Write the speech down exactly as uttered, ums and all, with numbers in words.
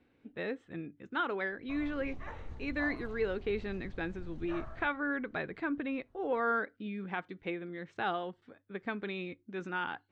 this and is not aware, usually either your relocation expenses will be covered by the company or you have to pay them yourself. The company does not